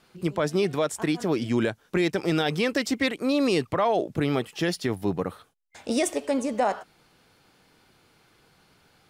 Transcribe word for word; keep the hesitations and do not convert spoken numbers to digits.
не позднее двадцать третьего июля. При этом иноагенты теперь не имеют права принимать участие в выборах. Если кандидат